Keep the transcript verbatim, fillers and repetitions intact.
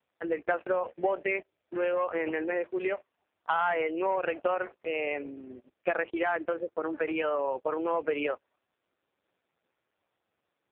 del claustro vote luego en el mes de julio a el nuevo rector eh, que regirá entonces por un periodo, por un nuevo periodo.